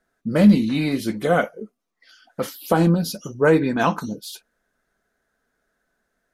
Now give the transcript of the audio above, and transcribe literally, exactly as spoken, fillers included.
Many years ago, a famous Arabian alchemist